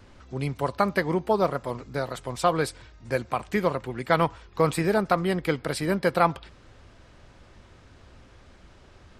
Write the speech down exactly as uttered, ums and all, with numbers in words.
Un importante grupo de, rep- de responsables del Partido Republicano consideran también que el presidente Trump